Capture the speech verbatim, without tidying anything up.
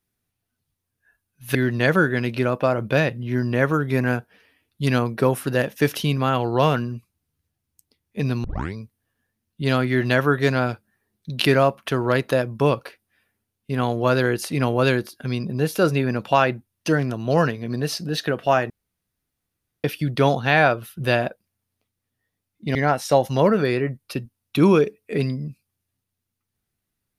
You're never gonna get up out of bed. You're never gonna, you know, go for that fifteen mile run in the morning. You know, you're never gonna get up to write that book. You know, whether it's, you know, whether it's, I mean, and this doesn't even apply during the morning. I mean, this this could apply if you don't have that, you know, you're not self-motivated to do it, and